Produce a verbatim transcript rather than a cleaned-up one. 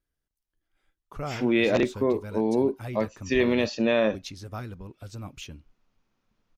fuye ariko ubu abatitirire muri national